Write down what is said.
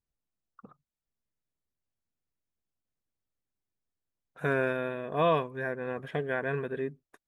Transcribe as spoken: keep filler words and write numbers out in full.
اه آه، يعني انا بشجع ريال مدريد.